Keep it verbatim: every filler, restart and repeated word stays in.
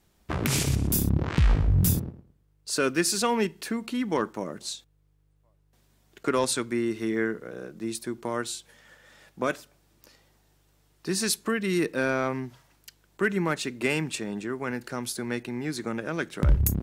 So this is only two keyboard parts. It could also be here, uh, these two parts, but this is pretty um, pretty much a game changer when it comes to making music on the Electrite.